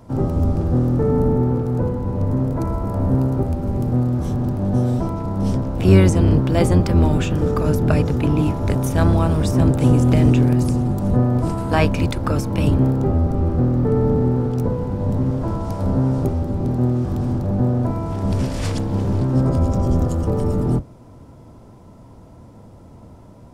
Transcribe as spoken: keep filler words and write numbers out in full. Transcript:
Fear is an unpleasant emotion caused by the belief that someone or something is dangerous, likely to cause pain.